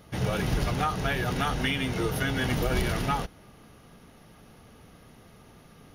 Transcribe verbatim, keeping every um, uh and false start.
Because I'm not, I'm not meaning to offend anybody, and I'm not